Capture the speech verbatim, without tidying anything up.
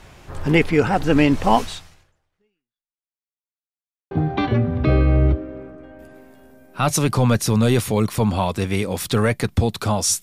And if you have them in pots. Herzlich willkommen zur neuen Folge vom H D W Off the Record Podcast.